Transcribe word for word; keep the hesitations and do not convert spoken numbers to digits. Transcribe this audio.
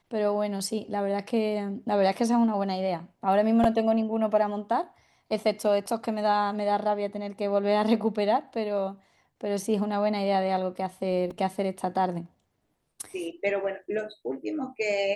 Pero bueno, sí, la verdad es que la verdad es que esa es una buena idea. Ahora mismo no tengo ninguno para montar, excepto estos que me da, me da rabia tener que volver a recuperar, pero, pero sí es una buena idea de algo que hacer, que hacer esta tarde. Sí, pero bueno, los últimos que